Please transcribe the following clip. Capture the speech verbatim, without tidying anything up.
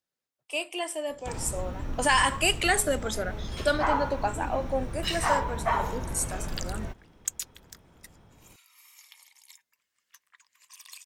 ¿Qué clase de persona? O sea, ¿a qué clase de persona tú estás metiendo a tu casa? ¿O con qué clase de persona tú te estás mudando?